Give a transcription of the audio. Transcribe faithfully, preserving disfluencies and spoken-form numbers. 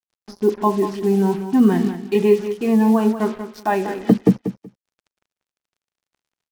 to obviously not human. It is hidden away from outsiders.